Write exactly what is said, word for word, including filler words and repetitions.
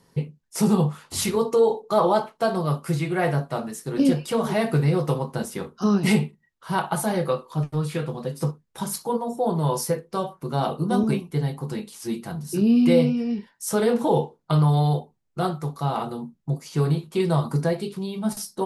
え、その仕事が終わったのがくじぐらいだったんですけど、じゃあええ、今日早く寝ようと思ったんですよ。はい。で、は、朝早く稼働しようと思ったら、ちょっとパソコンの方のセットアップがうまくいっおー、てないことに気づいたんです。で、ええ、それを、あの、なんとか、あの、目標にっていうのは具体的に言いますと、